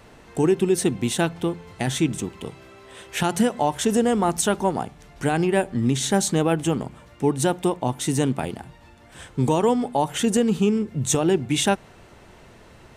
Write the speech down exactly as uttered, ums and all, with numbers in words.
করে তুলেছে বিষাক্ত, অ্যাসিডযুক্ত। সাথে অক্সিজেনের মাত্রা কমায় প্রাণীরা নিঃশ্বাস নেবার জন্য পর্যাপ্ত অক্সিজেন পায় না। গরম অক্সিজেনহীন জলে বিষাক্ত